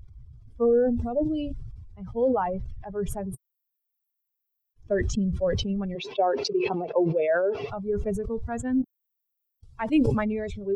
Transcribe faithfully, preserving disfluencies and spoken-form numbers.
for probably my whole life, ever since thirteen, fourteen, when you start to become like aware of your physical presence. I think my New Year's resolution